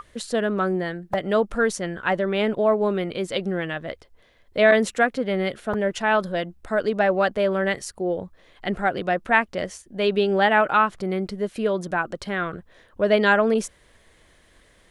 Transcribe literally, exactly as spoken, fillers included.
understood among them that no person, either man or woman, is ignorant of it. They are instructed in it from their childhood, partly by what they learn at school, and partly by practice, they being let out often into the fields about the town, where they not only